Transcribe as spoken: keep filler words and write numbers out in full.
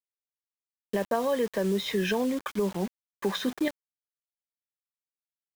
La parole est à Monsieur Jean-Luc Laurent, pour soutenir.